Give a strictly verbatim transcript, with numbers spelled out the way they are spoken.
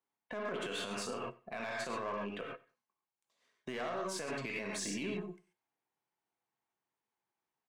temperature sensor, and accelerometer. The R L seventy-eight M C U